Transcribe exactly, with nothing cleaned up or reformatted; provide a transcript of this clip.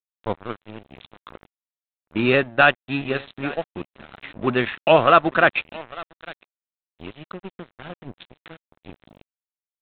Poprosím nespokojí. Běda ti, jestli ochutnáš, budeš o hlavu kratší. Jiříkovi to zdá ten příklad divný.